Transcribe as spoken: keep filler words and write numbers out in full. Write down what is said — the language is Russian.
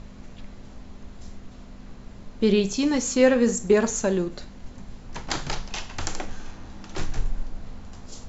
перейти на сервис сбер салют